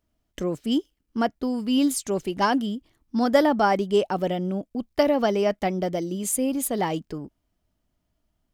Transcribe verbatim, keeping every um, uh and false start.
Trophy ಮತ್ತು wills ಟ್ರೋಫಿಗಾಗಿ ಮೊದಲ ಬಾರಿಗೆ ಅವರನ್ನು ಉತ್ತರ ವಲಯ ತಂಡದಲ್ಲಿ ಸೇರಿಸಲಾಯಿತು.